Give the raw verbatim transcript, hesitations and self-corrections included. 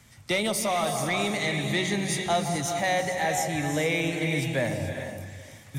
Daniel saw a dream and visions of his head as he lay in his bed.